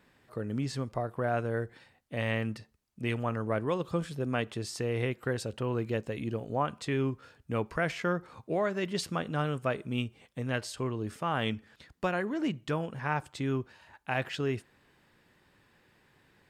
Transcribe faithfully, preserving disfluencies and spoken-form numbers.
or an amusement park rather, and they want to ride roller coasters, they might just say, hey, Chris, I totally get that you don't want to, no pressure, or they just might not invite me, and that's totally fine. But I really don't have to actually